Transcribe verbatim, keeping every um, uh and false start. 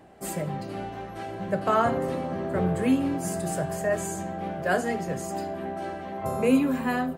Send. The path from dreams to success does exist. May you have